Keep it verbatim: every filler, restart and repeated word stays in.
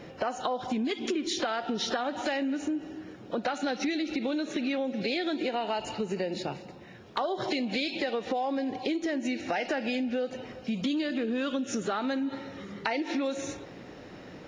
dass auch die Mitgliedstaaten stark sein müssen und dass natürlich die Bundesregierung während ihrer Ratspräsidentschaft auch den Weg der Reformen intensiv weitergehen wird. Die Dinge gehören zusammen. Einfluss